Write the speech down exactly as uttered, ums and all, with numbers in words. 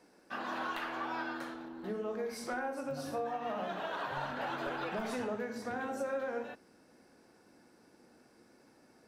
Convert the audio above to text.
You look expensive as fuck. Don't you look expensive?